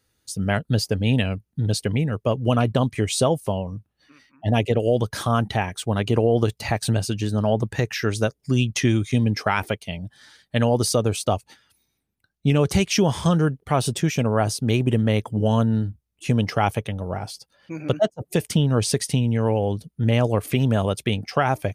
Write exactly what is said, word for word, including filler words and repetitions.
it's a misdemeanor, misdemeanor. But when I dump your cell phone mm-hmm. and I get all the contacts, when I get all the text messages and all the pictures that lead to human trafficking and all this other stuff, you know, it takes you a hundred prostitution arrests maybe to make one human trafficking arrest. Mm-hmm. But that's a fifteen or sixteen year old male or female that's being trafficked.